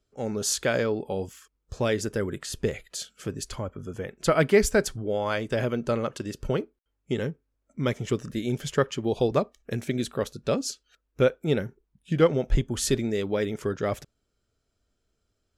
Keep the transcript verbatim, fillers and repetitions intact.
on the scale of plays that they would expect for this type of event. So I guess that's why they haven't done it up to this point, you know, making sure that the infrastructure will hold up, and fingers crossed it does. But, you know, you don't want people sitting there waiting for a draft.